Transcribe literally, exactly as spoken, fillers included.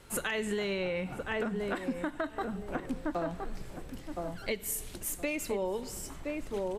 Isley. Isley. Oh. Oh. It's Space Wolves. Space Wolves.